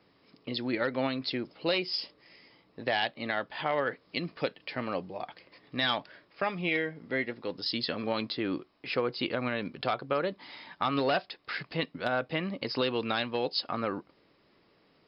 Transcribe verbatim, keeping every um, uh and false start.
is we are going to place that in our power input terminal block. Now, from here, very difficult to see, so I'm going to show it to you. I'm going to talk about it. On the left pin, uh, pin, it's labeled nine volts. On the